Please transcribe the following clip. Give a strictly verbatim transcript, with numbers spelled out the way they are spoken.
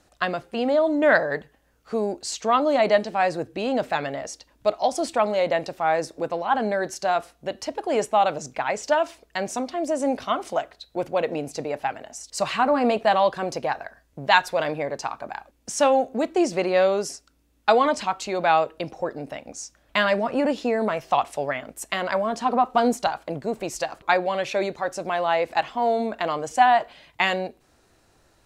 I'm a female nerd who strongly identifies with being a feminist, but also strongly identifies with a lot of nerd stuff that typically is thought of as guy stuff and sometimes is in conflict with what it means to be a feminist. So how do I make that all come together? That's what I'm here to talk about. So with these videos, I want to talk to you about important things. And I want you to hear my thoughtful rants. And I want to talk about fun stuff and goofy stuff. I want to show you parts of my life at home and on the set and